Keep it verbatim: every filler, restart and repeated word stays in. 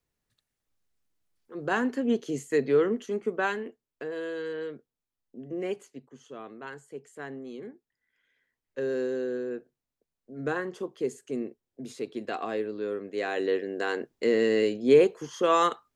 Ben tabii ki hissediyorum çünkü ben, eee, net bir kuşağım. Ben seksenliyim. Eee, ben çok keskin bir şekilde ayrılıyorum diğerlerinden. Eee, Y kuşağı